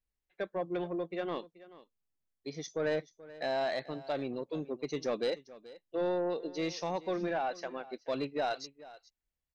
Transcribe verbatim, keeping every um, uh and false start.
একটা প্রবলেম হলো কি জানো, বিশেষ করে আহ, এখন তো আমি নতুন ঢুকেছি জবে। তো যে সহকর্মীরা আছে, আমার যে কলিগরা আছে,